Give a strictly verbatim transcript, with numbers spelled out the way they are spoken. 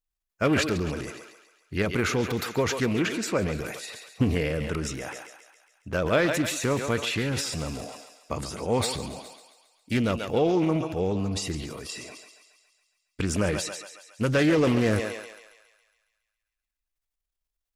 А вы что думали? Я пришел тут в кошки-мышки с вами играть? Нет, друзья. Давайте все по-честному, по-взрослому и на полном-полном серьезе. Признаюсь, надоело мне...